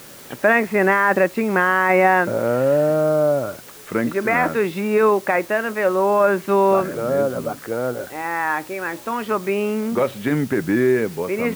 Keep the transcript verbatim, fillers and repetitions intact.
Frank Sinatra, Tim Maia, ah, Frank Gilberto Sinatra. Gil, Caetano Veloso. Bacana, bacana. É, quem mais? Tom Jobim. Gosto de M P B, bossa nova.